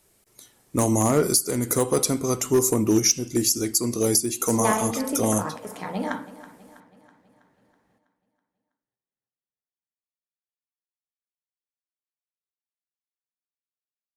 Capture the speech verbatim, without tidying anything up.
Normal ist eine Körpertemperatur von durchschnittlich sechsunddreißig Komma acht Grad.